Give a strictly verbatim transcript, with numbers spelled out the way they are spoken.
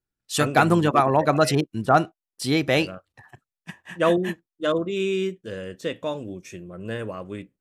削減通脹法，我攞咁多錢唔準，自己俾。有有啲誒、呃，即係江湖傳聞咧，話會